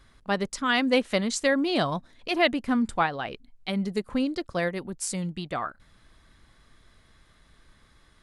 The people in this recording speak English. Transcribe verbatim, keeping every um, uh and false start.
By the time they finished their meal, it had become twilight, and the queen declared it would soon be dark.